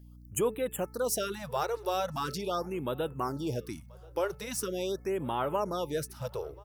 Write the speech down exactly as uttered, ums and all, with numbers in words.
જો કે છત્રસાલે વારંવાર બાજીરાવની મદદ માંગી હતી, પણ તે સમયે તે માળવામાં વ્યસ્ત હતો.